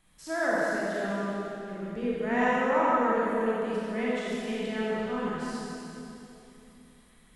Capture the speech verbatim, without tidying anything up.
Sir, said Joan, it would be rather awkward if one of these branches came down upon us.